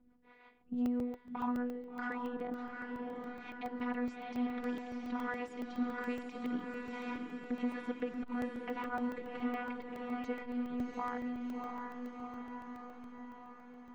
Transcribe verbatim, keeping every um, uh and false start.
You are creative. It matters deeply. Stories into creativity because it's a big part of how you connect to who you are.